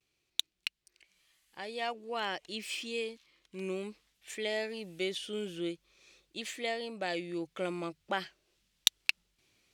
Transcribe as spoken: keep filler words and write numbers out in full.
Ayawa ifie num fleuri besunzue ifleuri bayo klamakpa.